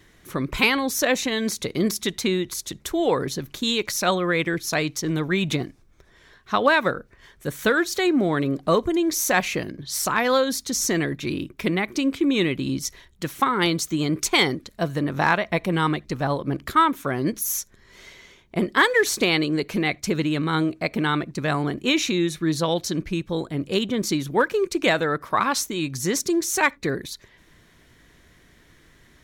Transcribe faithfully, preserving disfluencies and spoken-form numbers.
From panel sessions to institutes to tours of key accelerator sites in the region. However, the Thursday morning opening session, Silos to Synergy, Connecting Communities, defines the intent of the Nevada Economic Development Conference, and understanding the connectivity among economic development issues results in people and agencies working together across the existing sectors